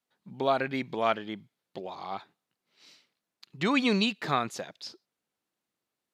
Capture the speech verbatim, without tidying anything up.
Blottity, blottity, blah. Do a unique concept.